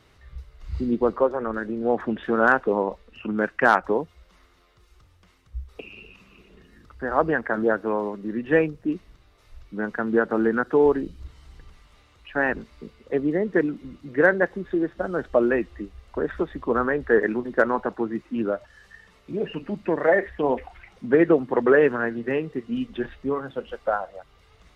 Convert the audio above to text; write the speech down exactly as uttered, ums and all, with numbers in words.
quindi qualcosa non ha di nuovo funzionato sul mercato, però abbiamo cambiato dirigenti, abbiamo cambiato allenatori, cioè è evidente il grande acquisto di quest'anno è Spalletti, questo sicuramente è l'unica nota positiva. Io su tutto il resto vedo un problema evidente di gestione societaria,